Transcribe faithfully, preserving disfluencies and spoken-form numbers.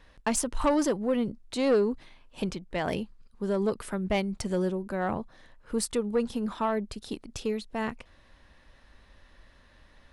"I suppose it wouldn't do," hinted Billy, with a look from Ben to the little girl, who stood winking hard to keep the tears back.